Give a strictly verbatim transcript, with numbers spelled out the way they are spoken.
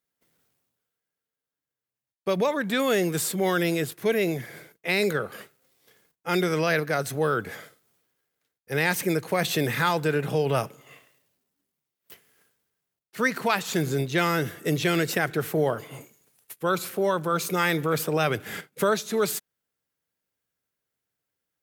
But what we're doing this morning is putting anger under the light of God's word and asking the question, how did it hold up? Three questions in John in Jonah chapter four. Verse four, verse nine, verse eleven. First two are